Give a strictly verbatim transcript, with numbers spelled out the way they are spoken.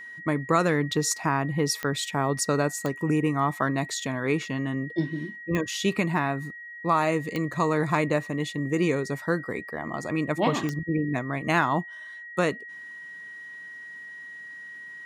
my brother just had his first child. So that's like leading off our next generation. And, mm-hmm. you know, she can have live in color, high definition videos of her great grandmas. I mean, of yeah. course she's meeting them right now, but